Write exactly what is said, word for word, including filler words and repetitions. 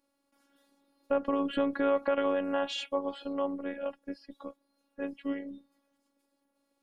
La producción quedó a cargo de Nash bajo su nombre artístico The Dream.